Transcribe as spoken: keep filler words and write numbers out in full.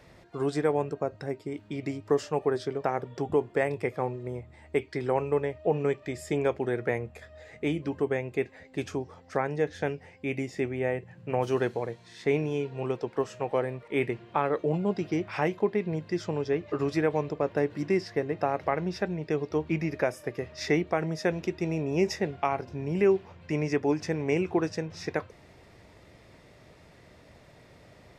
রুজিরা বন্দ্যোপাধ্যায়কে ইডি প্রশ্ন করেছিল তার দুটো ব্যাংক অ্যাকাউন্ট নিয়ে, একটি লন্ডনে, অন্য একটি সিঙ্গাপুরের ব্যাংক। এই দুটো ব্যাংকের কিছু ট্রানজ্যাকশন ইডি সিবিআইয়ের নজরে পড়ে, সেই নিয়েই মূলত প্রশ্ন করেন ইডি। আর অন্যদিকে হাইকোর্টের নির্দেশ অনুযায়ী রুজিরা বন্দ্যোপাধ্যায় বিদেশ গেলে তার পারমিশন নিতে হতো ইডির কাছ থেকে। সেই পারমিশন কি তিনি নিয়েছেন? আর নিলেও তিনি যে বলছেন মেল করেছেন সেটা